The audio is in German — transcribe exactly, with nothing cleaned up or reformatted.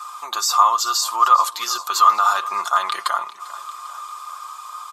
des Hauses wurde auf diese Besonderheiten eingegangen.